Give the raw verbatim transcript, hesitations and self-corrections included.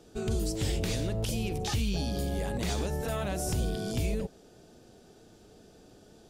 In the key of G, I never thought I'd see you.